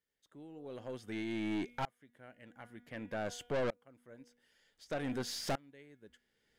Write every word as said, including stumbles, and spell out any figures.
School will host the Africa and African Diaspora Conference starting this Sunday, the